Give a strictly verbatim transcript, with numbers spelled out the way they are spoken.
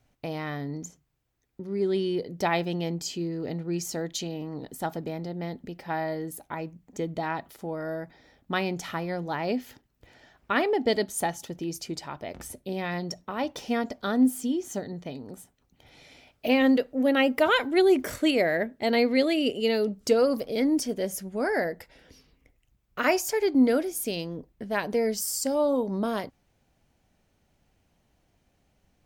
and really diving into and researching self-abandonment, because I did that for my entire life. I'm a bit obsessed with these two topics, and I can't unsee certain things. And when I got really clear and I really, you know, dove into this work, I started noticing that there's so much